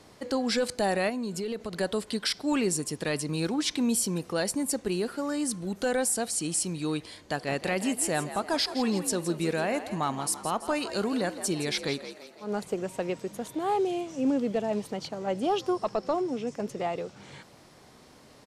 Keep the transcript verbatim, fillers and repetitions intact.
Это уже вторая неделя подготовки к школе. За тетрадями и ручками семиклассница приехала из Бутора со всей семьей. Такая традиция. Пока школьница выбирает, мама с папой рулят тележкой. Она всегда советуется с нами, и мы выбираем сначала одежду, а потом уже канцелярию.